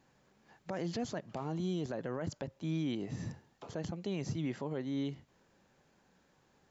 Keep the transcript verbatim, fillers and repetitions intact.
but it's just like barley it's like the rice paddy it's like something you see before already